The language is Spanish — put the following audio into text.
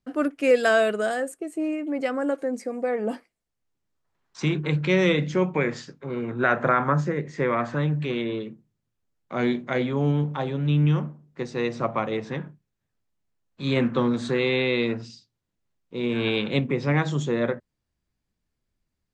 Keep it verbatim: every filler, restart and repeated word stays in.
porque la verdad es que sí me llama la atención verla. Sí, es que de hecho, pues eh, la trama se, se basa en que hay, hay un, hay un niño que se desaparece y entonces eh, empiezan a suceder